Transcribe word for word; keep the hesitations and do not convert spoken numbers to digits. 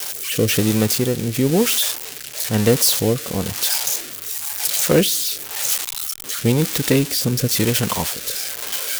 show shaded material in viewports, and let's work on it. First, we need to take some saturation off it.